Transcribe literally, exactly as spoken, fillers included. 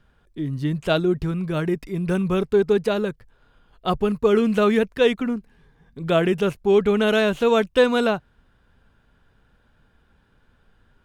Engine चालू ठेवून गाडीत इंधन भरतोय तो चालक. आपण पळून जाऊयात का इकडून? गाडीचा स्फोट होणार आहे असं वाटतंय मला.